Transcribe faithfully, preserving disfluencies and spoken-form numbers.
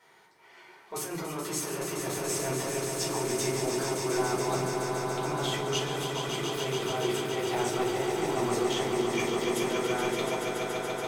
Az Szent Anna tiszteletére feszentett pszicholitik munkátorában Tamás József és a Fővárosi Egyházmegye jutalmazottsági műsorokat celebráltak.